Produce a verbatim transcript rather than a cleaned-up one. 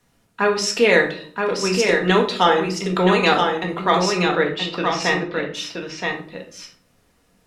I was scared. I was wasted scared. No time in going out and crossing the bridge to the sand pits. To the sand pits.